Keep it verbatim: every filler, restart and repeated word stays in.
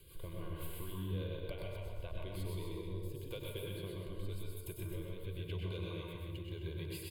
comme un free euh, par taper sur les. Puis toi, tu fais des trucs un peu ça, c'était plus il fait des jokes de nains, des jokes de